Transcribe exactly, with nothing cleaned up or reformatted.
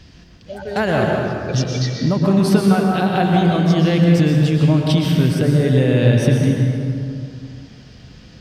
Alors, donc nous sommes à Albi en direct du Grand Kiff, ça y est, c'est le